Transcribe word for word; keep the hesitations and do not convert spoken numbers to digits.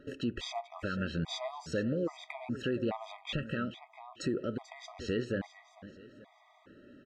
fifty percent of Amazon, so more through the checkout to other services and